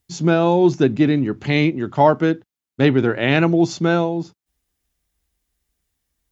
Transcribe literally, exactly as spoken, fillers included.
smells that get in your paint, your carpet. Maybe they're animal smells.